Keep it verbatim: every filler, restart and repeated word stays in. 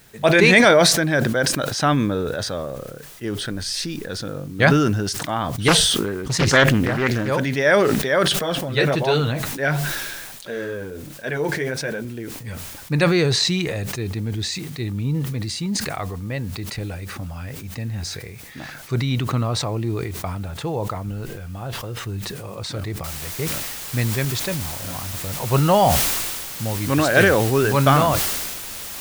Og den det... hænger jo også, den her debat, sammen med altså, eutanasi, altså ja. Medlidenhedsdrab. Ja, præcis. Debatten, ja. I virkeligheden. Fordi det er, jo, det er jo et spørgsmål. Ja, det er døden, ikke? Ja. Øh, er det okay at tage et andet liv? Ja. Men der vil jeg jo sige, at det, medicin, det medicinske argument, det tæller ikke for mig i den her sag. Nej. Fordi du kan også aflive et barn, der er to år gammel, meget fredfuldt, og så er det barn væk, ikke? Men hvem bestemmer over andre børn? Og hvornår må vi hvornår bestemme? Er det overhovedet et hvornår? barn?